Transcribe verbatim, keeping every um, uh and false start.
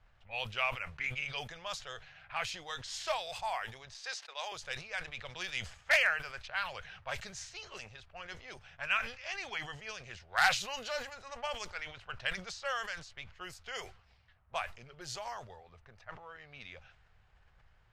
Small job and a big ego can muster how she worked so hard to insist to the host that he had to be completely fair to the channeler by concealing his point of view and not in any way revealing his rational judgment to the public that he was pretending to serve and speak truth to. But in the bizarre world of contemporary media,